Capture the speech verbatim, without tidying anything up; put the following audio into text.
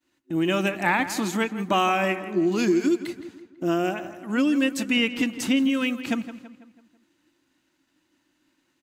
And we know that Acts was written by Luke, uh, really meant to be a continuing com